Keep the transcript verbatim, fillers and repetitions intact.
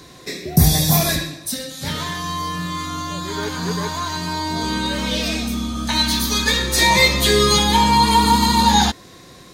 I just wanna take you